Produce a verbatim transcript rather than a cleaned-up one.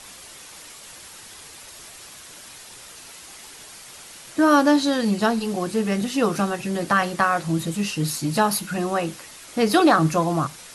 对啊，但是你知道英国这边就是有专门针对大一、大二同学去实习，叫 Spring Week，也就两周嘛。